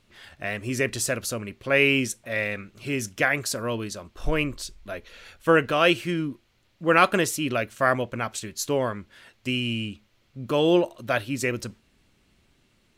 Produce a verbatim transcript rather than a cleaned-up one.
Um, he's able to set up so many plays. Um, his ganks are always on point. Like, for a guy who we're not going to see like farm up an absolute storm, the goal that he's able to